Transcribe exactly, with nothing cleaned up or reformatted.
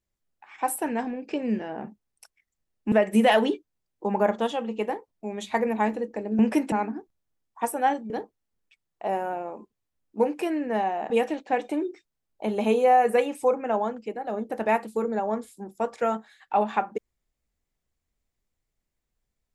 حاسه انها ممكن آه، تبقى جديده قوي وما جربتهاش قبل كده، ومش حاجه من الحاجات اللي اتكلمنا ممكن تسمع عنها. حاسه انها جديده. آه، ممكن آه، رياضة الكارتينج، اللي هي زي فورمولا واحد كده. لو انت تابعت فورمولا واحد في فتره او حبيت